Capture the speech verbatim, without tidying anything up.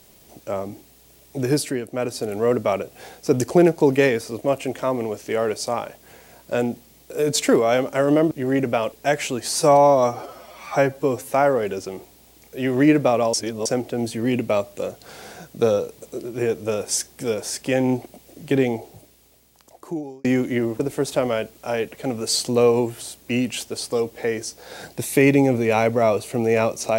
um, the history of medicine and wrote about it, said the clinical gaze has much in common with the artist's eye. And it's true. I, I remember you read about actually saw hypothyroidism. You read about all the symptoms. You read about the the the the, the skin getting cool. You you for the first time I I kind of the slow speech, the slow pace, the fading of the eyebrows from the outside.